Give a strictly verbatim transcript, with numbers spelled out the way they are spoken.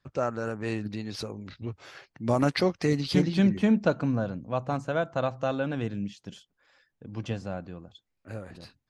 taraftarlara verildiğini savunmuştu. Bana çok tehlikeli Tüm tüm geliyor. tüm takımların vatansever taraftarlarına verilmiştir bu ceza diyorlar Evet. hocam.